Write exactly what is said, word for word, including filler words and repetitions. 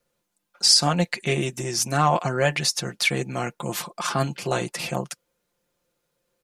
Sonic Aid is now a registered trademark of Huntlight Health.